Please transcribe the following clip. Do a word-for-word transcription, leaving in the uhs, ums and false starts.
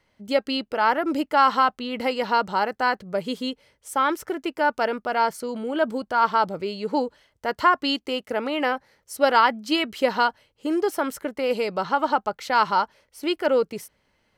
यद्यपि प्रारम्भिकाः पीढयः भारतात् बहिः सांस्कृतिकपरम्परासु मूलभूताः भवेयुः, तथापि ते क्रमेण स्वराज्येभ्यः हिन्दुसंस्कृतेः बहवः पक्षाः स्वीकरोति स्म।